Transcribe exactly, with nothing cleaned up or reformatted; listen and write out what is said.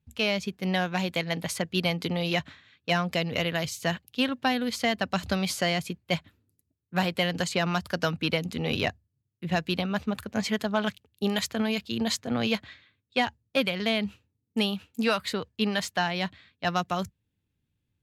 ja sitten ne on vähitellen tässä pidentynyt ja, ja on käynyt erilaisissa kilpailuissa ja tapahtumissa ja sitten vähitellen tosiaan matkat on pidentynyt ja yhä pidemmät matkat on sillä tavalla innostanut ja kiinnostanut ja, ja edelleen niin, juoksu innostaa ja, ja vapauttaa.